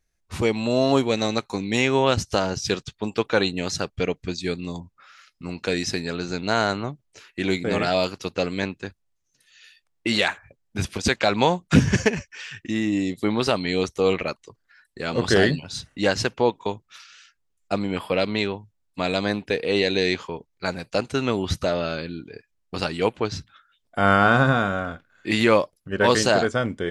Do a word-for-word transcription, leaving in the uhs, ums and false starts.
Fue muy buena onda conmigo, hasta cierto punto cariñosa, pero pues yo no, nunca di señales de nada, ¿no? Y lo Sí. ignoraba totalmente. Y ya, después se calmó y fuimos amigos todo el rato. Ok. Llevamos años. Y hace poco, a mi mejor amigo, malamente, ella le dijo, la neta, antes me gustaba el, eh, o sea, yo pues. Ah, Y yo, mira o qué sea, interesante.